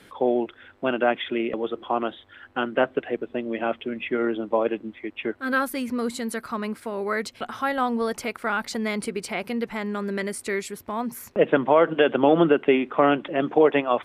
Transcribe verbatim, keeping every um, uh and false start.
cold when it actually was upon us, and that's the type of thing we have to ensure is avoided in future. And as these motions are coming forward, how long will it take for action then to be taken, depending on the Minister's response? It's important at the moment that the current importing of